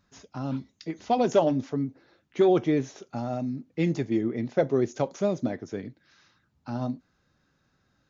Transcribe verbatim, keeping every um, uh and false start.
Um, it follows on from George's um, interview in February's Top Sales magazine. Um,